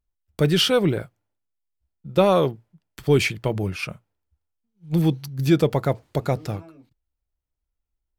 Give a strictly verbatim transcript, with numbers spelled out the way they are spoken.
Подешевле? Да, площадь побольше. Ну вот где-то пока, пока так.